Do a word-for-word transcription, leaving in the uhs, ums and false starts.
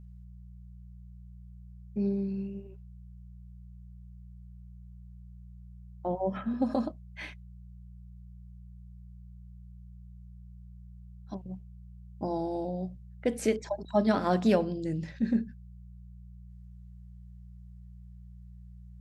음. 어. 어. 어. 그치. 전 전혀 악의 없는.